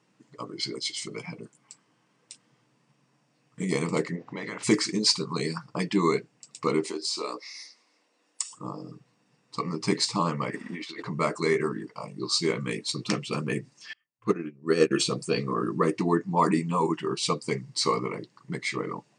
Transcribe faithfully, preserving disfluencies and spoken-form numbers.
Obviously, that's just for the header. Again, if I can make a fix instantly, I do it. But if it's uh, uh, something that takes time, I usually come back later. You'll see I may, sometimes I may put it in red or something, or write the word Marty note or something so that I make sure I don't